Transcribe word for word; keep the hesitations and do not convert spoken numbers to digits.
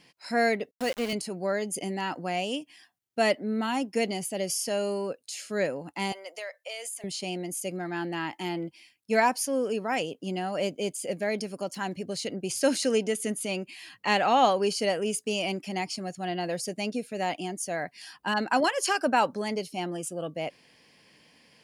heard put it into words in that way. But my goodness, that is so true. And there is some shame and stigma around that. And you're absolutely right. You know, it, it's a very difficult time. People shouldn't be socially distancing at all. We should at least be in connection with one another. So thank you for that answer. Um, I want to talk about blended families a little bit.